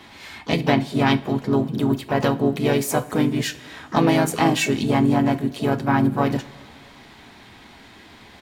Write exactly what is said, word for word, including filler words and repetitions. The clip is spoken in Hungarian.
Egyben hiánypótló gyógypedagógiai szakkönyv is, amely az első ilyen jellegű kiadvány vagy